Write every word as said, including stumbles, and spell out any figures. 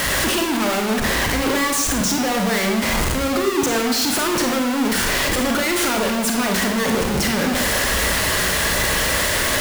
came home, and at last the bell rang, and on going down she found to her relief that her grandfather and his wife had not yet returned.